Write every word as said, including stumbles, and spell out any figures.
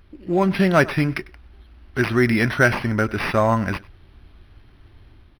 One thing I think is really interesting about this song is